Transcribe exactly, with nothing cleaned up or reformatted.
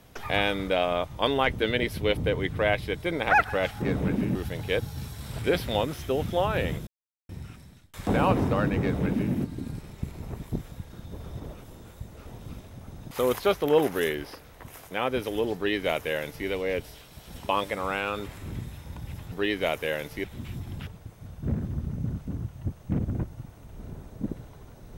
And uh, unlike the Mini Swift that we crashed that didn't have a crash kit rigid roofing kit, this one's still flying. Now it's starting to get rigid. So it's just a little breeze. Now there's a little breeze out there, and see the way it's bonking around? Breeze out there, and see.